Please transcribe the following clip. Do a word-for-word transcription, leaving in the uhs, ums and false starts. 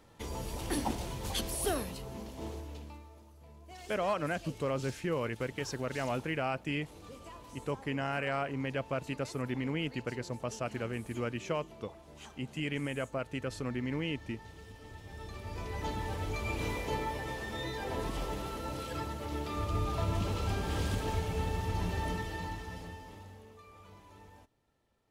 Però non è tutto rose e fiori, perché se guardiamo altri dati, i tocchi in area in media partita sono diminuiti perché sono passati da ventidue a diciotto, i tiri in media partita sono diminuiti.